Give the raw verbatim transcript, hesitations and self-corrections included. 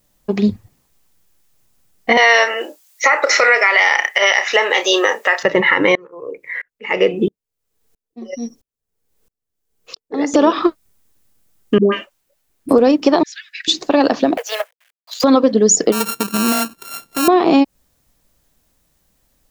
بيه. أم، ساعات بتفرج على آه، افلام قديمه بتاعت فاتن حمام والحاجات دي. مهم. انا الصراحه مم. قريب كده انا الصراحه ما بحبش اتفرج على الافلام القديمه، خصوصا الابيض والاسود اللي في هما ايه